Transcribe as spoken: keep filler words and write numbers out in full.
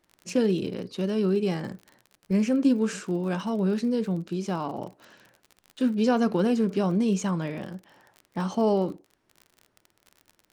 这里觉得有一点人生地不熟，然后我又是那种比较，就是比较在国内就是比较内向的人，然后